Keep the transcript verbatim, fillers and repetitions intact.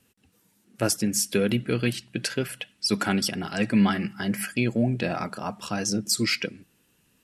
Was den Sturdy-Bericht betrifft, so kann ich einer allgemeinen Einfrierung der Agrarpreise zustimmen.